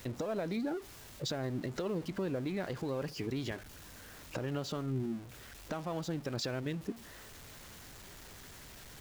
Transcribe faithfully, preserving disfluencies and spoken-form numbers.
en toda la liga, o sea, en, en todos los equipos de la liga hay jugadores que brillan. Tal vez no son tan famosos internacionalmente,